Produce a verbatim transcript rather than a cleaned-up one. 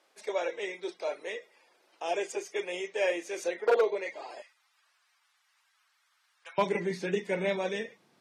इसके बारे में हिंदुस्तान में आरएसएस के नहीं थे ऐसे सैकड़ों लोगों ने कहा है। डेमोग्राफी स्टडी करने वाले